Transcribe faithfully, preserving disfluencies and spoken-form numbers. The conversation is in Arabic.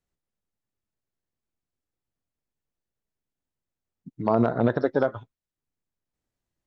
ما انا انا كده كده بح-